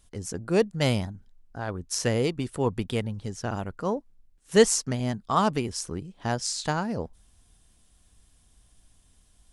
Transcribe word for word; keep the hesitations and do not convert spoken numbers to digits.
is a good man, I would say before beginning his article. This man obviously has style.